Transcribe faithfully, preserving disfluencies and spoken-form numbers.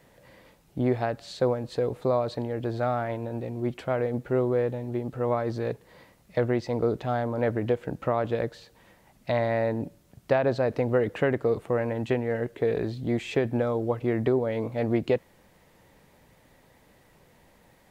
you had so-and-so flaws in your design, and then we try to improve it and we improvise it every single time on every different projects. And that is, I think, very critical for an engineer, because you should know what you're doing, and we get